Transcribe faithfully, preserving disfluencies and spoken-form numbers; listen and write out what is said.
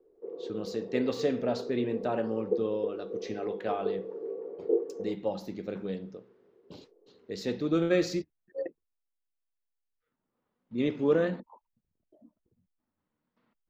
Sono se, tendo sempre a sperimentare molto la cucina locale dei posti che frequento. E se tu dovessi... Dimmi pure.